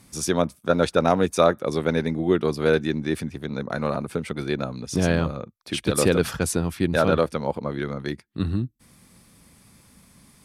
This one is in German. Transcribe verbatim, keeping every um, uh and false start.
Das ist jemand, wenn euch der Name nicht sagt, also wenn ihr den googelt oder so, werdet ihr ihn definitiv in dem einen oder anderen Film schon gesehen haben. Das ist ja, ja. ein Typ, spezielle der Fresse auf jeden ja, Fall. Ja, der läuft einem auch immer wieder über den Weg. Mhm.